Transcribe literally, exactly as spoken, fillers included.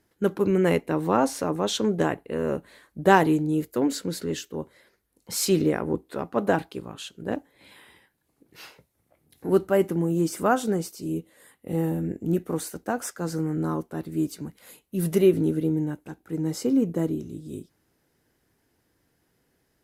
напоминает о вас, о вашем даре. Э, даре не в том смысле, что силе, а вот о подарке вашем, да. Вот поэтому есть важность, и э, не просто так сказано на алтарь ведьмы. И в древние времена так приносили и дарили ей.